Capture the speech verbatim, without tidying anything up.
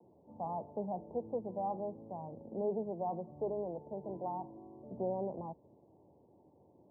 Uh, we have pictures of Elvis, uh, movies of Elvis sitting in the pink and black den at my